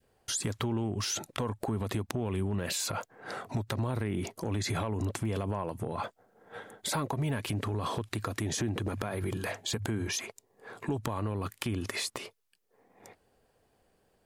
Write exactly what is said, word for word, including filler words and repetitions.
ja Toulouse torkkuivat jo puoliunessa, mutta Marie olisi halunnut vielä valvoa. Saanko minäkin tulla Hottikatin syntymäpäiville, se pyysi. Lupaan olla kiltisti.